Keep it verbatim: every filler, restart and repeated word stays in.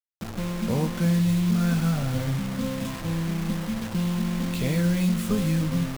opening my heart, caring for you.